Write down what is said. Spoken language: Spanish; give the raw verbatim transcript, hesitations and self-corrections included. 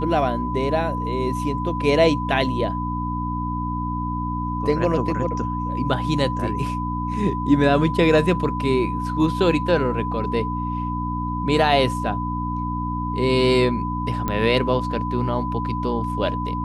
la bandera, eh, siento que era Italia. Correcto, tengo, no tengo, correcto. Imagínate. Italia. Y me da mucha gracia porque justo ahorita lo recordé. Mira esta. Eh, déjame ver, voy a buscarte una un poquito fuerte.